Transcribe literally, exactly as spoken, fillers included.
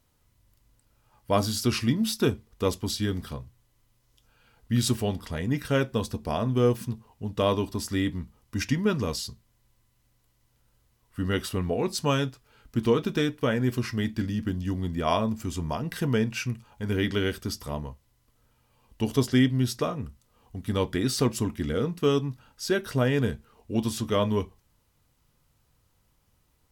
Was ist das Schlimmste, das passieren kann? Wie sofort Kleinigkeiten aus der Bahn werfen und dadurch das Leben bestimmen lassen. Wie Maxwell Maltz meint, bedeutet etwa eine verschmähte Liebe in jungen Jahren für so manche Menschen ein regelrechtes Drama. Doch das Leben ist lang und genau deshalb soll gelernt werden, sehr kleine oder sogar nur